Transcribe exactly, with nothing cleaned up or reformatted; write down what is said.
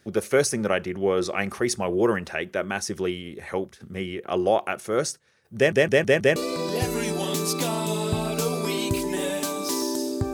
the first thing that I did was I increased my water intake. That massively helped me a lot at first. Then, then, then, then, then. Everyone's got